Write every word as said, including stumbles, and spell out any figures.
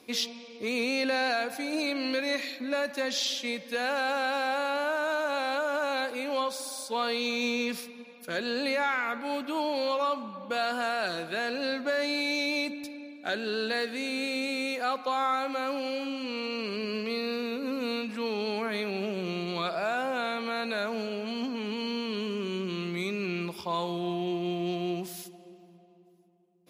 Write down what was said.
إيلافهم رحلة الشتاء والصيف فليعبدوا رب هذا البيت الذي أطعمهم من جوع وآمنهم من خوف.